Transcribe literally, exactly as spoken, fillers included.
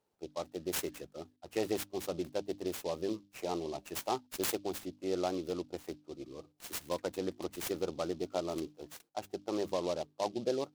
pe partea de secetă. Aceeași responsabilitate trebuie să o avem și anul acesta, să se constituie la nivelul prefecturilor, să se facă acele procese verbale de calamități. Așteptăm evaluarea pagubelor